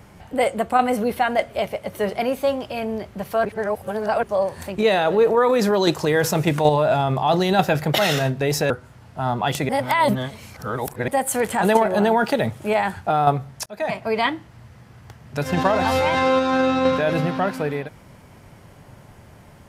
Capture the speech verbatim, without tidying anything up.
The, the problem is we found that if, if there's anything in the photo, one of the people think. Yeah, we, we're always really clear. Some people, um, oddly enough, have complained that they said um, I should get that, in that hurdle. That's sort of tough. And they weren't, and they weren't kidding. Yeah. Um, okay. okay. Are we done? That's new products. Okay. That is new products, Lady Ada.